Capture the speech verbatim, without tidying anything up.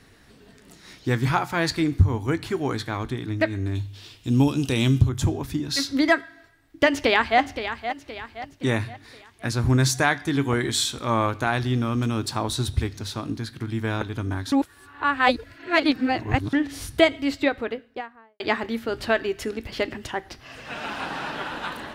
Ja, vi har faktisk en på rygkirurgisk afdeling, en, en moden dame på toogfirs. Den skal jeg have, skal jeg have, skal jeg have. Skal ja, jeg have, skal jeg have. Altså hun er stærkt delirøs, og der er lige noget med noget tavshedspligt og sådan. Det skal du lige være lidt opmærksom. Jeg har fuldstændig styr på det. Jeg har, jeg har lige fået tolv i tidlig patientkontakt.